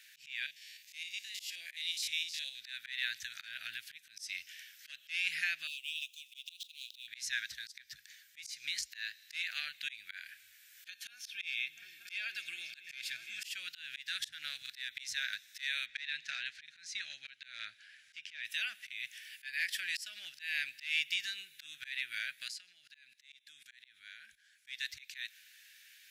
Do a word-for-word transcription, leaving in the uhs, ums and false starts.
here, they didn't show any change of the variant allele frequency, but they have a really good reduction of the V C R transcript, which means that they are doing well. Pattern three, they are the group of the patients who showed the reduction of their V C R, their variant allele frequency over the T K I therapy, and actually some of them, they didn't do very well, but some of them, they do very well with the T K I.